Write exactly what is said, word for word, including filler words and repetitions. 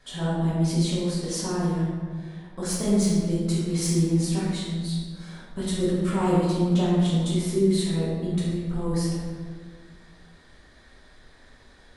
Child by Missus Shaw's desire, ostensibly to receive instructions, but with a private injunction to soothe her into repose.